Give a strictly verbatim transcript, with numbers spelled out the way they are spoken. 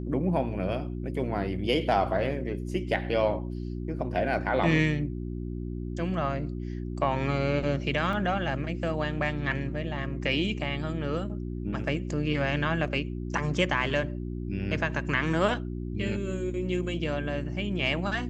đúng không nữa. Nói chung là giấy tờ phải siết chặt vô chứ không thể nào thả lỏng. Ừ, đúng rồi. Còn thì đó đó là mấy cơ quan ban ngành phải làm kỹ càng hơn nữa. Ừ. Mà phải tôi ghi bạn nói là phải tăng chế tài lên, ừ. phải phạt thật nặng nữa chứ. Ừ. Như bây giờ là thấy nhẹ quá.